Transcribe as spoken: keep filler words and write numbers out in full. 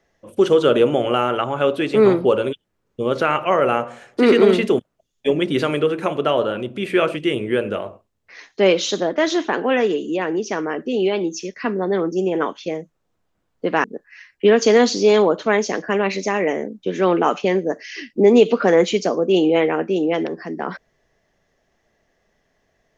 复仇者联盟啦，然后还有最近很嗯火的那个哪吒二啦，这些东西嗯嗯。就流媒体上面都是看不到的，你必须要去电影院的。对，是的，但是反过来也一样，你想嘛，电影院你其实看不到那种经典老片，对吧？比如说前段时间我突然想看《乱世佳人》，就这种老片子，那你不可能去走个电影院，然后电影院能看到。